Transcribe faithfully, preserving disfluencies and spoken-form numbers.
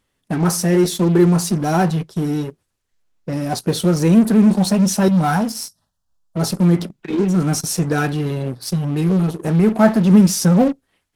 É uma série sobre uma cidade que é, as pessoas entram e não conseguem sair mais. Elas ficam meio que presas nessa cidade, assim, meio, é meio quarta dimensão.